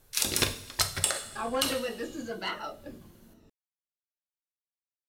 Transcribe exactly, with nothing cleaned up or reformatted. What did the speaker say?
I wonder what this is about.